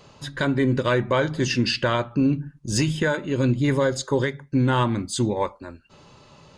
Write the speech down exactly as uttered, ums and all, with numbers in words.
kann den drei baltischen Staaten sicher ihren jeweils korrekten Namen zuordnen.